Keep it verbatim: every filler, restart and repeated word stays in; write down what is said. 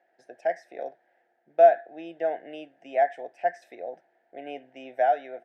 the text field, but we don't need the actual text field. We need the value of